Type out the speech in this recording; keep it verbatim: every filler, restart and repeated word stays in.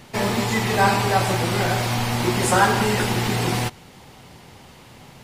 मोदी जी की आपसे बोल रहे हैं कि किसान की